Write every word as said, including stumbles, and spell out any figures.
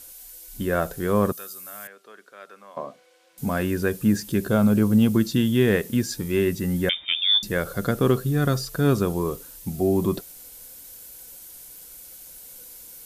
Я твердо знаю только одно. Мои записки канули в небытие, и сведения о тех, о которых я рассказываю, будут